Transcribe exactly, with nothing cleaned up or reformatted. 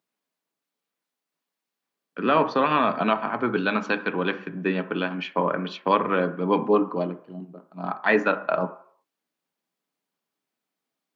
لا هو بصراحة أنا حابب إن أنا أسافر وألف الدنيا كلها، مش حوار مش حوار بلج ولا الكلام ده، أنا عايز أ-